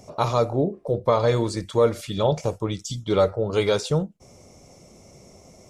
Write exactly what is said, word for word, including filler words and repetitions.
Arago comparait aux étoiles filantes la politique de la congrégation.